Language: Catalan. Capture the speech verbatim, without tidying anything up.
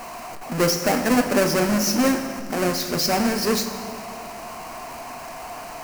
Destaca la presència a les façanes est